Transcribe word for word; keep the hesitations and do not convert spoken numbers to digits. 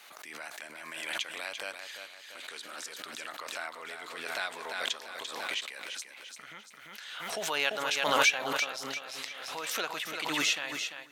aktívá tenni, amennyire csak lehetett, hogy közben azért tudjanak a távol lévők, hogy a távolról becsatlakozók is kérdezni. Uh-huh, uh-huh. Hova érdemes manapság utazni? Hogy főleg, hogy mondjuk egy újság